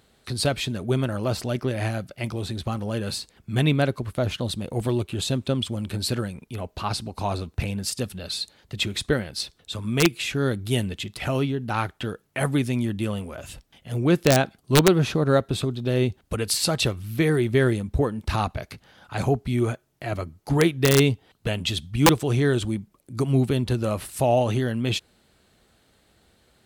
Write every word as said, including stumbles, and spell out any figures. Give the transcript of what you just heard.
conception that women are less likely to have ankylosing spondylitis, many medical professionals may overlook your symptoms when considering, you know, possible cause of pain and stiffness that you experience. So make sure, again, that you tell your doctor everything you're dealing with. And with that, a little bit of a shorter episode today, but it's such a very, very important topic. I hope you have a great day. Been just beautiful here as we move into the fall here in Michigan.